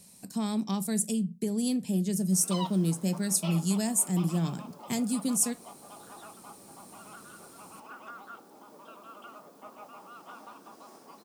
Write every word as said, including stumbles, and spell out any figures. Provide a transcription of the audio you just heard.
dot com offers a billion pages of historical newspapers from the U S and beyond, and you can search...